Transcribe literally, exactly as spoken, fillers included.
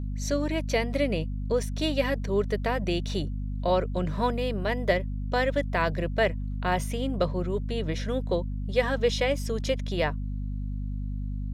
सूर्यचंद्र ने, उसकी यह धूर्तता देखी, और उन्होंने मंदर पर्वताग्र पर, आसीन बहुरूपी विष्णु को, यह विषय सूचित किया।